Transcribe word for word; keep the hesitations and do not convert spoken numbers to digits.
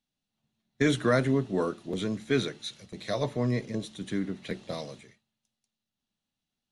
His graduate work was in physics at the California Institute of Technology.